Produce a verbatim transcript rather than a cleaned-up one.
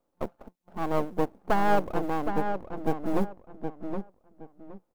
kind of disturb and then dismiss, dismiss, dismiss.